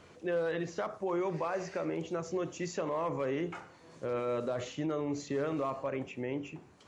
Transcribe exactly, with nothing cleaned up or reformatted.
ele se apoiou basicamente nessa notícia nova aí, uh, da China anunciando aparentemente